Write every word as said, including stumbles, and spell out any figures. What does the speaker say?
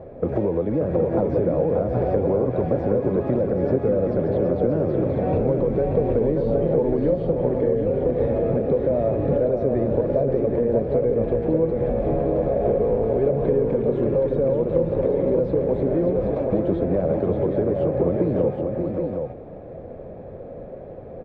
El fútbol boliviano, al ser ahora el jugador con más edad de vestir la camiseta de la selección nacional. Muy contento, feliz, orgulloso porque me toca dar ese día importante en lo que es la historia de nuestro fútbol. Pero hubiéramos querido que el resultado sea otro, hubiera sido positivo. Muchos señalan que los porteros son por el vino.